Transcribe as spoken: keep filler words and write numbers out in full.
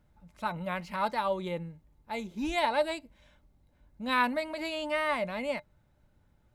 สั่งงานเช้าจะเอาเย็นไอ้เหี้ยแล้วไอ้งานแม่งไม่ใช่ง่ายๆนะเนี่ย